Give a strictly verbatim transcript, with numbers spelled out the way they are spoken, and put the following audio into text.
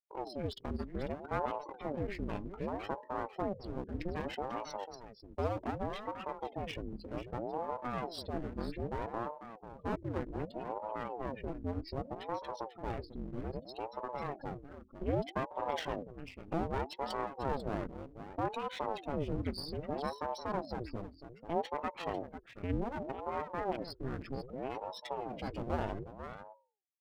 Introduction.